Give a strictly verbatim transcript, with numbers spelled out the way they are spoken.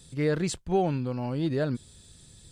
che rispondono idealmente